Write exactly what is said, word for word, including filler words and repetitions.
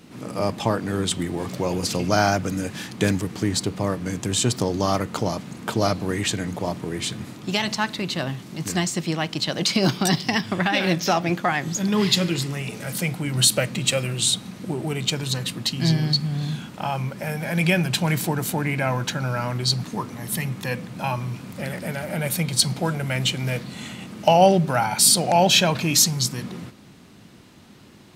uh, partners. We work well with the lab and the Denver Police Department. There's just a lot of collab collaboration and cooperation. You got to talk to each other. It's yeah. nice if you like each other too, right? Yeah. In solving crimes. And know each other's lane. I think we respect each other's, what each other's expertise mm-hmm. is. Um, and, and again, the twenty-four to forty-eight hour turnaround is important. I think that, um, and, and, I, and I think it's important to mention that all brass, so all shell casings that